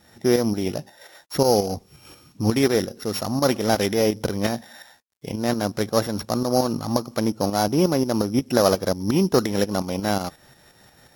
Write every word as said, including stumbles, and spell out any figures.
இருக்கவே முடியல. ஸோ முடியவே இல்லை. ஸோ சம்மருக்கு எல்லாம் ரெடி ஆகிட்டுருங்க. என்னென்ன ப்ரிகாஷன்ஸ் பண்ணுமோ நமக்கு பண்ணிக்கோங்க. அதே மாதிரி நம்ம வீட்டில் வளர்க்குற மீன் தொட்டிங்களுக்கு நம்ம என்ன